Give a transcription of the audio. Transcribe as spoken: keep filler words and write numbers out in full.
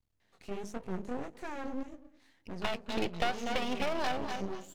Porque essa planta é cara, né? Mas aqui tá cem reais.